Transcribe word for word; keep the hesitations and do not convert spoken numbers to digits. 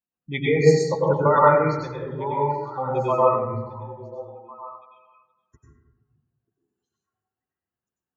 The guests of the parties that go for the party.